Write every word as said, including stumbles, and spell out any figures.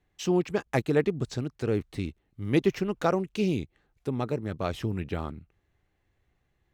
سوٗنچ مےٚ اکہ لٹہ بہٕ ژھٕنہٕ ترٛٲوتھٕے مےٚ تہ چھُنہٕ کرُن کِہنۍ تہٕ مگر مےٚ باسیوو نہٕ جان۔